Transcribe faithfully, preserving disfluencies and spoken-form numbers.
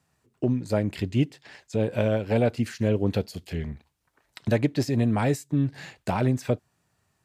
um seinen Kredit äh, relativ schnell runterzutilgen. Da gibt es in den meisten Darlehensverträgen